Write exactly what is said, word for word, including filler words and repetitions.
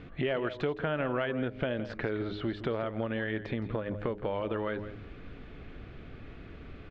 Yeah, we're still kind of riding the fence because we still have one area team playing football. Otherwise,